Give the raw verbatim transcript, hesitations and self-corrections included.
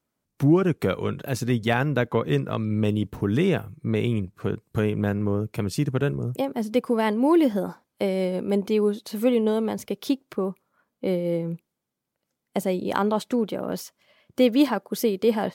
burde gøre ondt. Altså det er hjernen, der går ind og manipulerer med en på, på en eller anden måde. Kan man sige det på den måde? Jamen, altså det kunne være en mulighed, øh, men det er jo selvfølgelig noget, man skal kigge på, øh, altså i andre studier også. Det vi har kunne se, det har